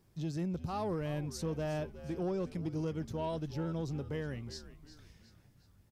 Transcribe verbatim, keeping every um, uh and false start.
is in the power end so that the oil can be delivered to all the journals and the bearings.